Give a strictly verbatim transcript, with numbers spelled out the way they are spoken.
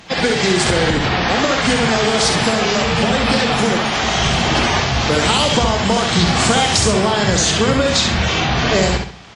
Biggies, baby. I'm not giving that Western title up quite that quick. But how about Marky cracks the line of scrimmage and